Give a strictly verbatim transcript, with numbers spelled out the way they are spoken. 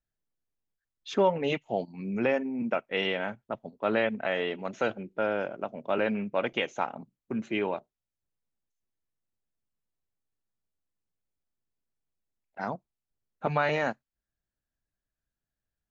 ช่วงนี้ผมเล่น .A นะแล้วผมก็เล่นไอ้ Monster Hunter แล้วผมก็เล่น Baldur's Gate สามคุณฟิลอ่ะเอ้าทำไมอ่ะ